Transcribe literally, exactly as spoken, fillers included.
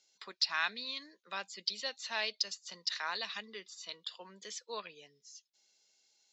Mesopotamien war zu dieser Zeit das zentrale Handelszentrum des Orients.